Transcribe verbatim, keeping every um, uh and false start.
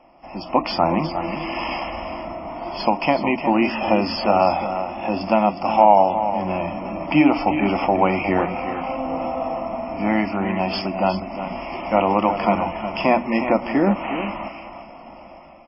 his book signing. So Camp Maple Leaf has uh, has done up the hall in a beautiful, beautiful way here. Very, very nicely done. Got a little kind of camp makeup here.